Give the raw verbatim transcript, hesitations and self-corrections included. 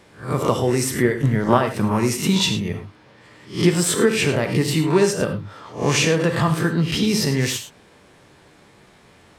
of the Holy Spirit in your life and what He's teaching you. Give a scripture that gives you wisdom, or share the comfort and peace in your